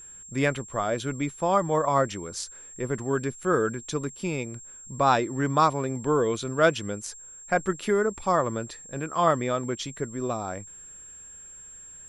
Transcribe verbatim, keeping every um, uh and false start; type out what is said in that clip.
The enterprise would be far more arduous if it were deferred till the king, by remodeling boroughs and regiments, had procured a parliament and an army on which he could rely.